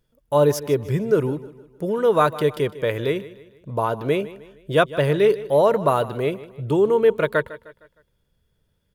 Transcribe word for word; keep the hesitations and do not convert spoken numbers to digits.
और इसके भिन्न रूप पूर्ण वाक्य के पहले, बाद में या पहले और बाद में दोनों में प्रकट